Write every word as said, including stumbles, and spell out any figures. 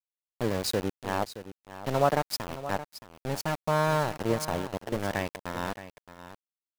ฮัลโหลสวัสดีครับสวัสดีครับธนวัฒน์รับสายครับไม่ทราบว่าเรียนสายอยู่กับคุณอะไรครับ